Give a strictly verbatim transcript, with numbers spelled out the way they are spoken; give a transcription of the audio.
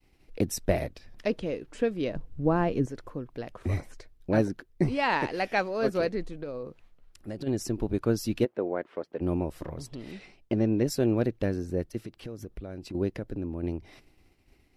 It's bad. Okay, trivia. Why is it called Black Frost? Why is it? Yeah, like I've always okay. wanted to know. That one is simple because you get the white frost, the normal frost. Mm-hmm. And then this one, what it does is that if it kills the plants, you wake up in the morning,